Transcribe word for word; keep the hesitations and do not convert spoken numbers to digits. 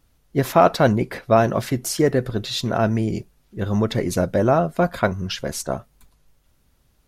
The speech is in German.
Ihr Vater Nick war ein Offizier der britischen Armee, ihre Mutter Isabella war Krankenschwester.